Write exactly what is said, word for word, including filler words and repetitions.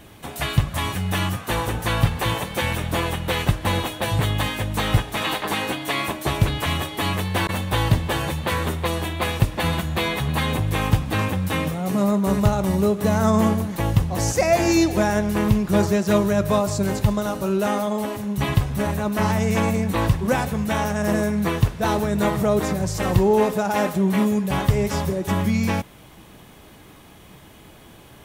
Mama, don't look down. I'll say when, cause there's a red bus and it's coming up along. And I might recommend that when the protests are over, do you not expect to be